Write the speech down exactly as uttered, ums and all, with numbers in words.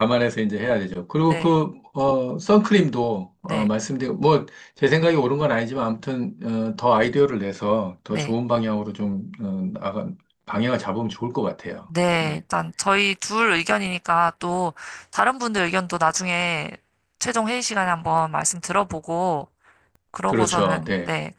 감안해서 이제 해야 되죠. 그리고 네, 그, 어, 선크림도, 어, 네, 말씀드린, 뭐, 제 생각이 옳은 건 아니지만, 아무튼, 어, 더 아이디어를 내서 더 네. 좋은 방향으로 좀, 어, 나가, 방향을 잡으면 좋을 것 같아요. 네, 네. 일단 저희 둘 의견이니까 또 다른 분들 의견도 나중에 최종 회의 시간에 한번 말씀 들어보고 그러고서는 그렇죠. 네. 네,